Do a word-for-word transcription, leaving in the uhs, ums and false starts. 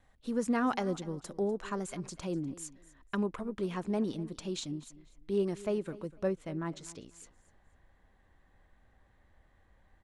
He was now eligible to all palace entertainments, and would probably have many invitations, being a favourite with both their majesties.